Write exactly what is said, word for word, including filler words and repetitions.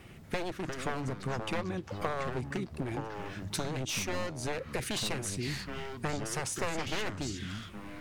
benefit from the procurement of equipment to ensure the efficiency and sustainability